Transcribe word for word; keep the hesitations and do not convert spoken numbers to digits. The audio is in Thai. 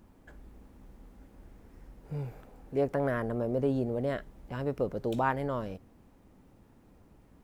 เรียกตั้งนานทำไมไม่ได้ยินวะเนี่ยอยากให้ไปเปิดประตูบ้านให้หน่อย